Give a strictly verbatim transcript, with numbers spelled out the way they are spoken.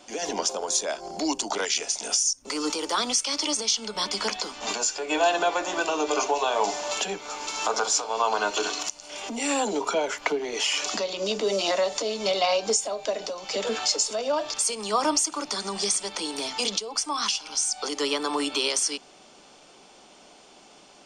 Gyvenimas namuose būtų gražesnis. Gailutė ir Danius keturiasdešimt du metai kartu. Viską gyvenime vadybina, dabar žmona jau. Taip. Ar dar savo nuomonę turi? Ne, nu ką aš turėsiu. Galimybių nėra, tai neleidi savo per daug ir susvajoti. Senjorams įkurta nauja svetainė ir džiaugsmo ašaros. Laidoje Namų idėja su